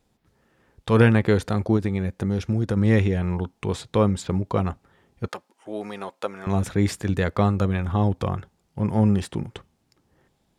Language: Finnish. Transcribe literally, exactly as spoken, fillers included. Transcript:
Todennäköistä on kuitenkin, että myös muita miehiä on ollut tuossa toimessa mukana, jotta ruumiin ottaminen alas ristiltä ja kantaminen hautaan on onnistunut.